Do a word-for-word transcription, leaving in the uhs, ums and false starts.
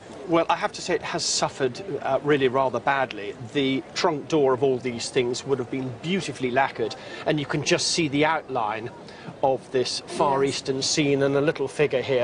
Well, I have to say it has suffered uh, really rather badly. The trunk door of all these things would have been beautifully lacquered, and you can just see the outline of this Far yes. Eastern scene and a little figure here.